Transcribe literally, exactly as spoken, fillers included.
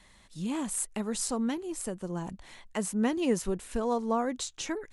"Yes, ever so many," said the lad, "as many as would fill a large church."